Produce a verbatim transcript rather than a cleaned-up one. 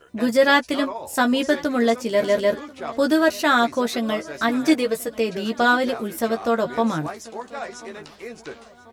ഗുജറാത്തിലും സമീപത്തുമുള്ള ചിലർ പുതുവർഷ ആഘോഷങ്ങൾ അഞ്ച് ദിവസത്തെ ദീപാവലി ഉത്സവത്തോടൊപ്പമാണ്.